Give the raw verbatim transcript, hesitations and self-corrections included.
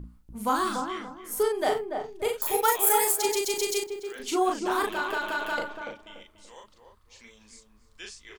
वाह, सुंदर, તે ખૂબ જ સરસ છે, જોરદાર કાકા કાકા.